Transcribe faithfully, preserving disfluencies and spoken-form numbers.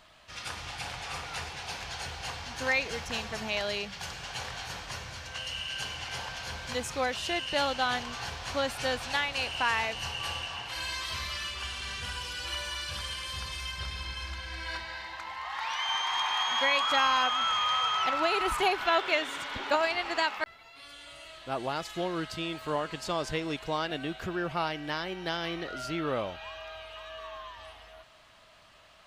Great routine from Haley. The score should build on Callista's nine eight five. Great job. And way to stay focused going into that first. That last floor routine for Arkansas's Haley Klein, a new career high nine nine zero.